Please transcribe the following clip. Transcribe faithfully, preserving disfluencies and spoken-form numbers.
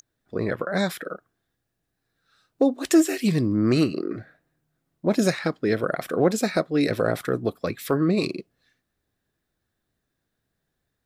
happily ever after. Well, what does that even mean? What is a happily ever after? What does a happily ever after look like for me?